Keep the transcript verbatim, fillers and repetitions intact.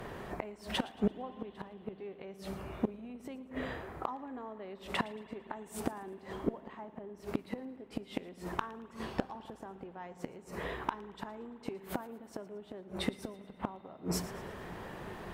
is try, what we're trying to do is we're using our knowledge trying to understand what happens between the tissues and the ultrasound devices and trying to find a solution to solve the problems.